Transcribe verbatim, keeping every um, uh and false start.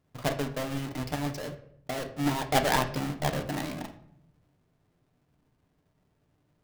incredibly brilliant and talented, but not ever acting better than anyone.